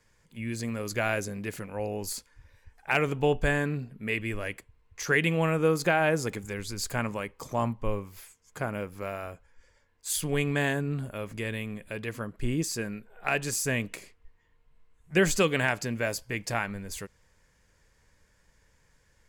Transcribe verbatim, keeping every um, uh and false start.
using those guys in different roles out of the bullpen, maybe like trading one of those guys. Like if there's this kind of like clump of kind of uh, swingmen of getting a different piece. And I just think they're still going to have to invest big time in this.